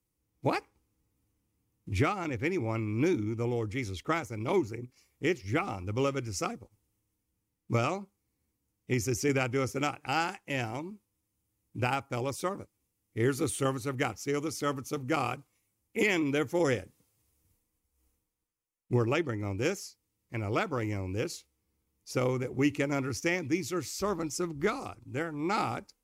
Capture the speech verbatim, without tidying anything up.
What? John, if anyone knew the Lord Jesus Christ and knows him, it's John, the beloved disciple. Well, he says, see, thou doest it not. I am thy fellow servant. Here's the servants of God. Seal the servants of God in their forehead. We're laboring on this and elaborating on this so that we can understand these are servants of God. They're not